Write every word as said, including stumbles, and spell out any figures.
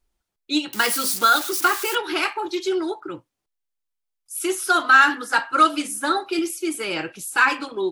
E, mas os bancos bateram recorde de lucro. Se somarmos a provisão que eles fizeram, que sai do lucro,